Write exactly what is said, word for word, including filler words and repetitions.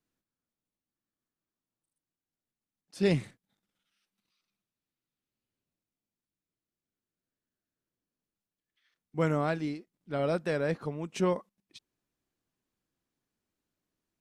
Sí, bueno, Ali, la verdad te agradezco mucho.